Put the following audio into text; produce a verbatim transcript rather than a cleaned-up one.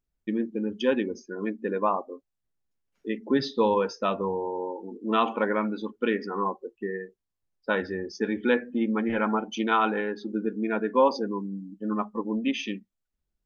rendimento energetico estremamente elevato. E questo è stato un'altra grande sorpresa, no? Perché, sai, se, se rifletti in maniera marginale su determinate cose non, e non approfondisci,